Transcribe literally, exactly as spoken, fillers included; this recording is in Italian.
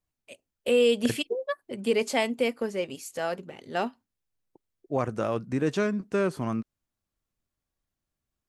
E, e di E film di recente cosa hai visto di bello? guarda, di recente sono